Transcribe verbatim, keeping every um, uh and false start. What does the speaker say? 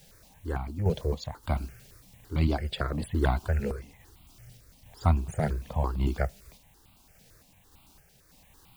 อย่ายั่วโทสะกันและอย่าอิจฉาริษยากันเลยสั้นๆข้อนี้ครับ